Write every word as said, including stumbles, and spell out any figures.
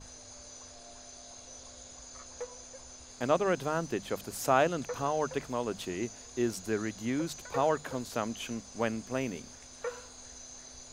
Another advantage of the silent power technology is the reduced power consumption when planing.